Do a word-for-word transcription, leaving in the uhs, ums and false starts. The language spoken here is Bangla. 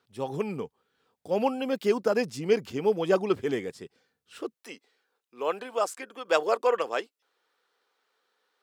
জঘন্য! কমন রুমে কেউ তাদের জিমের ঘেমো মোজাগুলো ফেলে গেছে। সত্যি, লন্ড্রি বাস্কেটগুলো ব্যবহার করো না ভাই।